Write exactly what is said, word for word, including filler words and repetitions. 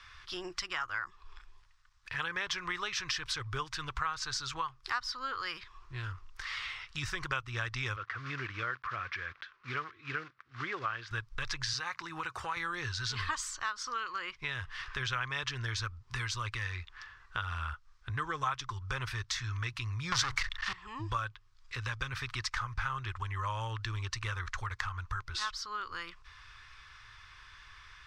working together. And I imagine relationships are built in the process as well. Absolutely. Yeah. You think about the idea of a community art project. You don't you don't realize that that's exactly what a choir is, isn't it? Yes, absolutely. Yeah. There's I imagine there's a there's like a uh, a neurological benefit to making music, mm-hmm. but that benefit gets compounded when you're all doing it together toward a common purpose. Absolutely.